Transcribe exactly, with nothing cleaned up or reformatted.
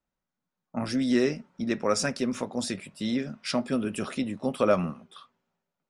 En juillet, il est pour la cinquième fois consécutive champion de Turquie du contre-la-montre.